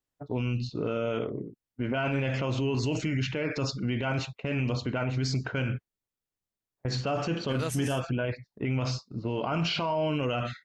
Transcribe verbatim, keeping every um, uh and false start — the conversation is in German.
Und äh, wir werden in der Klausur so viel gestellt, dass wir gar nicht kennen, was wir gar nicht wissen können. Hättest du da Tipps? Ja, Sollte ich das mir da ist, vielleicht irgendwas so anschauen oder